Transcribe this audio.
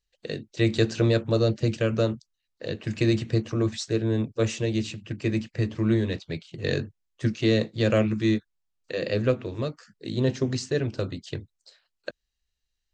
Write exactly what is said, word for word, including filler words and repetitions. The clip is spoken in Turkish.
E, direkt yatırım yapmadan tekrardan e, Türkiye'deki petrol ofislerinin başına geçip Türkiye'deki petrolü yönetmek, e, Türkiye'ye yararlı bir e, evlat olmak e, yine çok isterim tabii ki.